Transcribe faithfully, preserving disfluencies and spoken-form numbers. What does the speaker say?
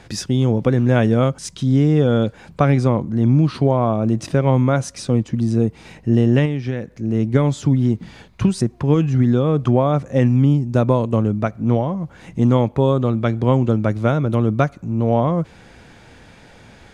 l'épicerie, on va pas les mener ailleurs. Ce qui est, euh, par exemple, les mouchoirs, les différents masques qui sont utilisés, les lingettes, les gants souillés, tous ces produits-là doivent être mis d'abord dans le bac noir et non pas dans le bac brun ou dans le bac vert, mais dans le bac noir.